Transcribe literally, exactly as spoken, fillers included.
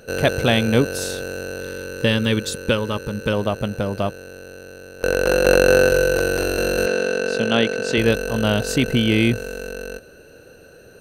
kept playing notes, then they would just build up and build up and build up. So now you can see that on the C P U